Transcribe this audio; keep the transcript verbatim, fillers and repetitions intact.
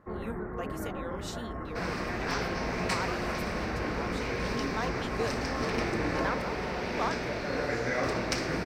you, like you said, you're a machine. You're, you're an athlete. Your body has to maintain motion. You might be good. And I'm talking about you are good.